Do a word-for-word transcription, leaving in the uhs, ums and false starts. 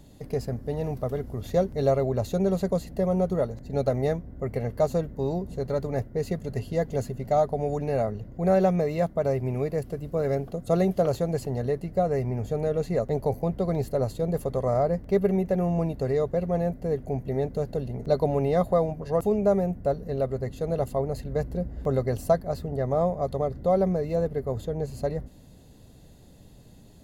que desempeñan un papel crucial en la regulación de los ecosistemas naturales, sino también porque en el caso del pudú se trata de una especie protegida clasificada como vulnerable. Una de las medidas para disminuir este tipo de eventos son la instalación de señalética de disminución de velocidad, en conjunto con instalación de fotorradares que permitan un monitoreo permanente del cumplimiento de estos límites. La comunidad juega un rol fundamental en la protección de la fauna silvestre, por lo que el S A C hace un llamado a tomar todas las medidas de precaución necesarias